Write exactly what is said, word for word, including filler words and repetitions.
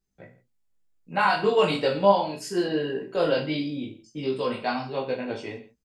那如果你的梦是个人利益，例如说你刚刚说跟那个学